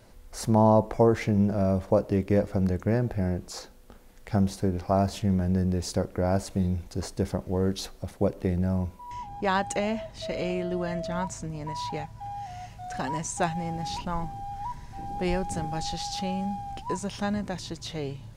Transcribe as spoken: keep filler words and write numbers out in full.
small portion of what they get from their grandparents comes to the classroom, and then they start grasping just different words of what they know. Yate she Luann Johnson in Asia. Tane Sahne in Shlon. Beods and Bashis chain is a planet that should che.